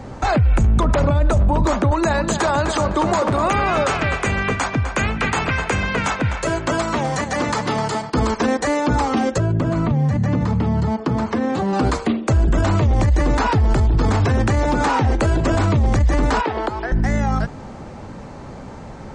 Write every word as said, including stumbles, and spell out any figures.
కొట్టరా డబ్బు కొట్టు ల్యాండ్ స్టాల్ షోటు మోటు